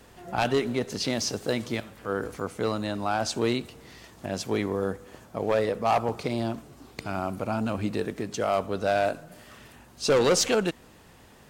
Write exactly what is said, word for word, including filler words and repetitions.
I didn't get the chance to thank him for, for filling in last week as we were away at Bible camp, uh, but I know he did a good job with that. So let's go to